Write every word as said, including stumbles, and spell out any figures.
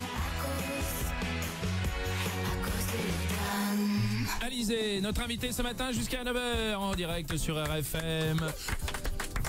Alizé, notre invité ce matin jusqu'à neuf heures en direct sur R F M.